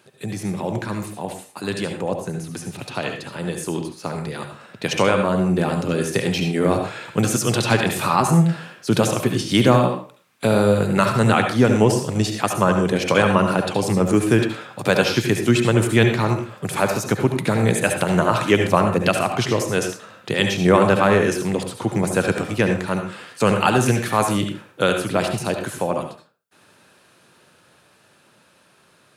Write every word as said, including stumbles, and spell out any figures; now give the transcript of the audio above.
in diesem Raumkampf auf alle, die an Bord sind, so ein bisschen verteilt. Der eine ist so sozusagen der, der Steuermann, der andere ist der Ingenieur. Und es ist unterteilt in Phasen, sodass auch wirklich jeder äh, nacheinander agieren muss und nicht erstmal nur der Steuermann halt tausendmal würfelt, ob er das Schiff jetzt durchmanövrieren kann. Und falls was kaputt gegangen ist, erst danach irgendwann, wenn das abgeschlossen ist, der Ingenieur an der Reihe ist, um noch zu gucken, was der reparieren kann. Sondern alle sind quasi äh, zur gleichen Zeit gefordert.